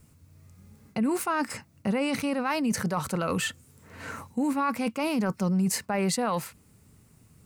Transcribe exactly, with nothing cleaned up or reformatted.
En hoe vaak reageren wij niet gedachteloos? Hoe vaak herken je dat dan niet bij jezelf?